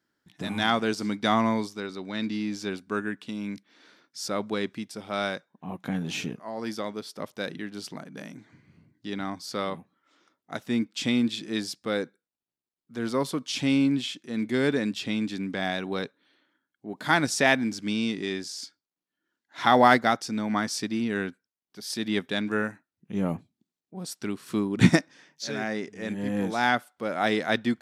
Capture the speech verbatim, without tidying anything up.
And now there's a McDonald's, there's a Wendy's, there's Burger King, Subway, Pizza Hut. All kinds of shit. All these other stuff that you're just like, dang. You know? So I think change is, but there's also change in good and change in bad. What what kind of saddens me is how I got to know my city or the city of Denver. Yeah. Was through food. and I and yes. people laugh, but I, I do